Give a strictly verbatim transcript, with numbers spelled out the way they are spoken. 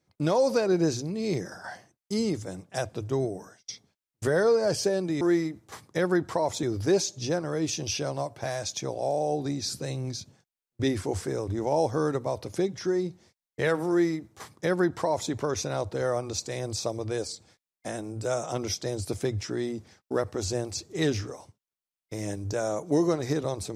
Know that it is near, even at the doors. Verily I say unto you, every, every prophecy of this generation shall not pass till all these things be fulfilled. You've all heard about the fig tree. Every every prophecy person out there understands some of this and uh, understands the fig tree represents Israel. And uh, we're going to hit on some